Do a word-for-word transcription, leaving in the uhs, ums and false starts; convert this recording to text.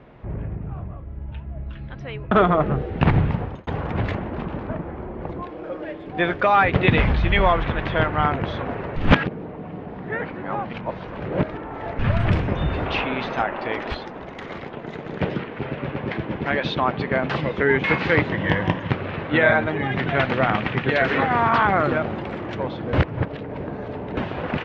I'll tell you what. The guy did it, because he knew I was going to turn around or something. Cheese tactics. I get sniped again. Oh, so he was just chasing you? Yeah, and then, and then as soon as you turned around, he just... Yeah, yeah. Yep, of course he did.